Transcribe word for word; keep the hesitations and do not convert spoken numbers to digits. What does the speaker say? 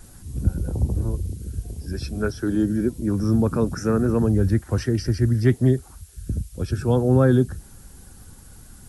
Yani bunu size şimdiden söyleyebilirim. Yıldız'ın bakalım kızına ne zaman gelecek? Paşa eşleşebilecek mi? Paşa şu an on aylık.